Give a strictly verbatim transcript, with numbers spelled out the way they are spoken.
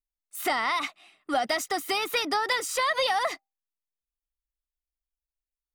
さあ、私と正々堂々勝負よ。